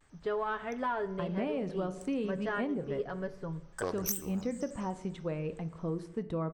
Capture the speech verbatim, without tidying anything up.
I may as well see the end of it. So he entered the passageway and closed the door